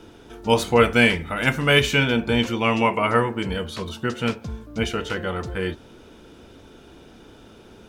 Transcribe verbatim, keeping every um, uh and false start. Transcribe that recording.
Most important thing, her information and things you learn more about her will be in the episode description. Make sure to check out her page.